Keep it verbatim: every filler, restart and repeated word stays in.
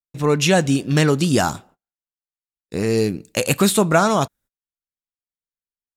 tipologia di melodia. Eh, e, e questo brano